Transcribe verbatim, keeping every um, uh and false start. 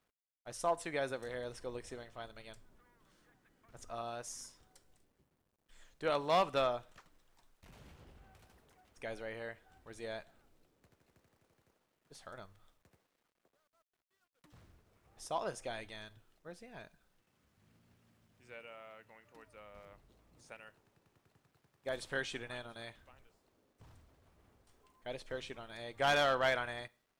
I saw two guys over here. Let's go look, see if I can find them again. That's us. Dude, I love the... This guy's right here. Where's he at? Just heard him. I saw this guy again. Where's he at? He's at, uh, going towards, uh, center. Guy just parachuted in on A. Guy just parachuted on A. Guy to our right on A.